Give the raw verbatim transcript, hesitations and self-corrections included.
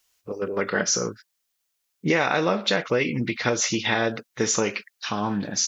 a little aggressive. Yeah, I love Jack Layton because he had this like calmness